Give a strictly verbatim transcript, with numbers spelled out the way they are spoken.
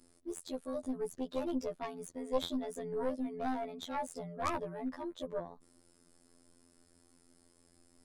Mister Fulton was beginning to find his position as a northern man in Charleston rather uncomfortable.